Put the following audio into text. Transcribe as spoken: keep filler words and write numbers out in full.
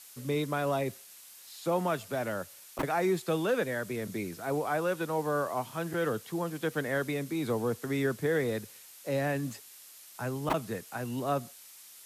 made my life so much better. Like, I used to live in Airbnbs. I, I lived in over one hundred or two hundred different Airbnbs over a three-year period, and I loved it. I loved